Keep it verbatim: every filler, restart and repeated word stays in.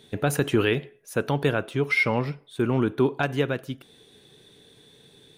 n'est pas saturée, sa température change selon le taux adiabatique.